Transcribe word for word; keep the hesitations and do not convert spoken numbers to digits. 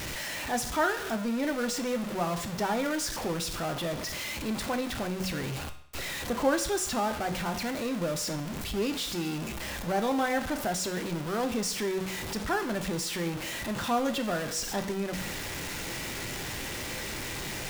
As part of the University of Guelph DIARIS course project in twenty twenty-three. The course was taught by Catherine A. Wilson, P H D, Rettelmeyer Professor in Rural History, Department of History, and College of Arts at the University.